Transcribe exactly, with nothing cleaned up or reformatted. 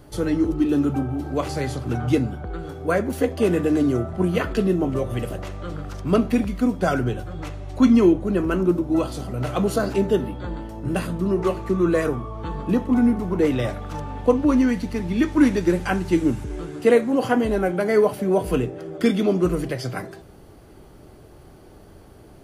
so ne ñu ubbi la nga dugg wax say soxla génn waaye bu fekkee ne da nga ñëw pour yàq nit moom doo ko fi defati man kër gi këru taalibe la ku ñëw ku ne man nga dugg wax soxla ndax amul sens interdit ndax duñu dox ci lu leerul lépp lu ñu dugg day leer kon boo ñëwee ci kër gi lépp luy dëgg rek ànd ceeg ñun ci rek bu ñu xamee ne nag da ngay wax fii wax fële kër gi moom dootoo fi teg sa tànk